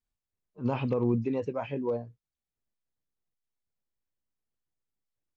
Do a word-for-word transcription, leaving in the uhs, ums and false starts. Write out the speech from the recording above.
نحضر والدنيا تبقى حلوة يعني.